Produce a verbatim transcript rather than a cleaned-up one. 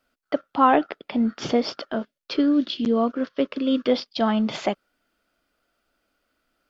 The park consists of two geographically disjoint sections.